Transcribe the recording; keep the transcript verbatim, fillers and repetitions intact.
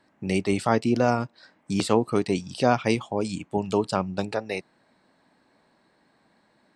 你哋快啲啦!二嫂佢哋而家喺海怡半島站等緊你